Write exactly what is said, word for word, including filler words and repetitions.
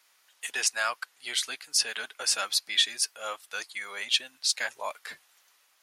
It is now usually considered a subspecies of the Eurasian skylark.